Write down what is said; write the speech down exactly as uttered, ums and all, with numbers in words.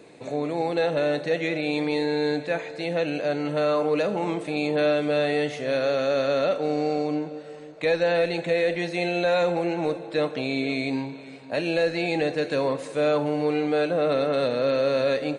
يدخلونها تجري من تحتها الأنهار لهم فيها ما يشاءون كذلك يجزي الله المتقين الذين تتوفاهم الملائكة